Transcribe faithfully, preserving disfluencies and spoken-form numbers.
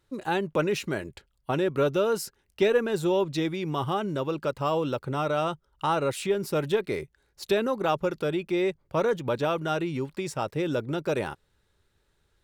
And punishment અને brothers Karamazov જેવી મહાન નવલકથાઓ લખનારા, આ રશિયન સર્જકે, સ્ટેનોગ્રાફર તરીકે ફરજ બજાવનારી યુવતી સાથે લગ્ન કર્યાં.